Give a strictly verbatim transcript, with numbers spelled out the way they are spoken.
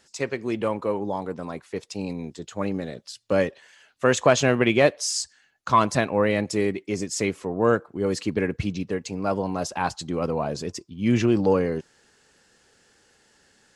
typically don't go longer than like fifteen to twenty minutes. But first question everybody gets, content oriented. Is it safe for work? We always keep it at a P G thirteen level unless asked to do otherwise. It's usually lawyers.